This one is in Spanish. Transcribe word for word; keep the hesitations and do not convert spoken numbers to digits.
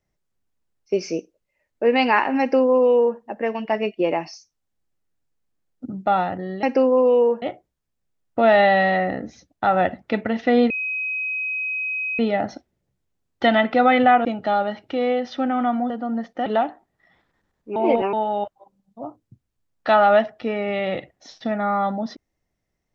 Sí, sí. Pues venga, hazme tú la pregunta que quieras. Vale. Hazme tú... Pues, a ver, ¿qué preferirías? ¿Tener que bailar bien cada vez que suena una música donde estés bailar? Mira, ¿O cada vez que suena música?